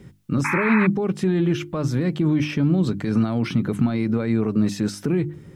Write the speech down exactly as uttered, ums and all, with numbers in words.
Настроение портили лишь позвякивающая музыка из наушников моей двоюродной сестры